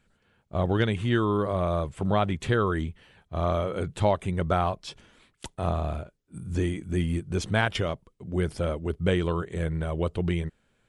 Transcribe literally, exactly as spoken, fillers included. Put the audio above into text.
Uh, we're going to hear uh, from Rodney Terry uh, talking about uh, the the this matchup with uh, with Baylor and uh, what they'll be in.